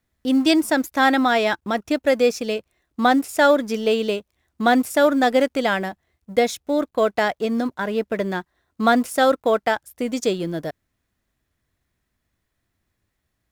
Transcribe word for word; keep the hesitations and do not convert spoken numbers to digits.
Indian സംസ്ഥാനമായ മധ്യപ്രദേശിലെ മന്ദ്സൗർ ജില്ലയിലെ മന്ദ്സൗർ നഗരത്തിലാണ് ദഷ്പൂർ കോട്ട എന്നും അറിയപ്പെടുന്ന മന്ദ്സൗർ കോട്ട സ്ഥിതി ചെയ്യുന്നത്.